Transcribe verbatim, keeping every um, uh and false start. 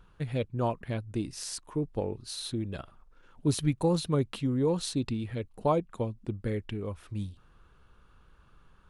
I had not had these scruples sooner was because my curiosity had quite got the better of me.